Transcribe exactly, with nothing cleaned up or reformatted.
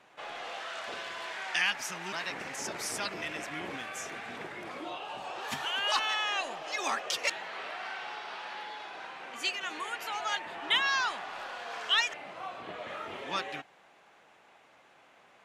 Absolutely athletic and so sudden in his movements. Oh! You are kidding! Is he gonna moonsault on? No! I... What do...